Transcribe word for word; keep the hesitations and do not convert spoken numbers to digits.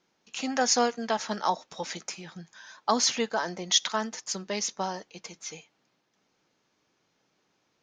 Kinder sollten davon auch profitieren: Ausflüge an den Strand, zum Baseball et cetera